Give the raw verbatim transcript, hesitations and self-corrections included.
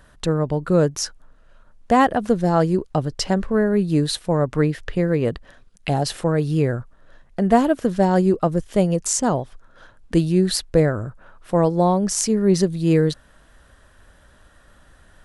durable goods. That of the value of a temporary use for a brief period, as for a year, and that of the value of a thing itself, the use bearer, for a long series of years.